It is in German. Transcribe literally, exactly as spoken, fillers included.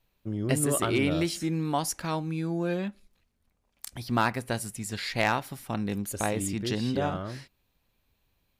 Mule es ist anders. Ähnlich wie ein Moskau Mule. Ich mag es, dass es diese Schärfe von dem das Spicy Ginger. Ja.